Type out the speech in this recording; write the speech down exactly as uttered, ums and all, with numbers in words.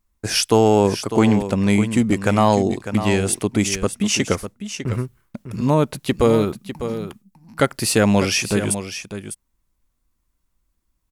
что, что какой-нибудь там на Ютубе канал, канал, где сто тысяч подписчиков, подписчиков. Угу. Ну, это типа, ну, это, типа, как ты себя можешь считать? Себя можешь считать